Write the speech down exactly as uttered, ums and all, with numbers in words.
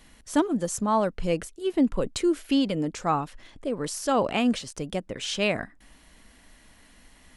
Some of the smaller pigs even put two feet in the trough. They were so anxious to get their share.